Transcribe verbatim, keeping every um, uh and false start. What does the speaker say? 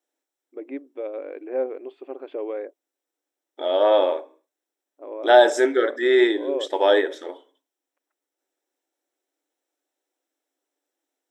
بجيب آه، اللي هي نص فرخه شوايه. اه هو لا الزنجر دي مش اه طبيعية بصراحة.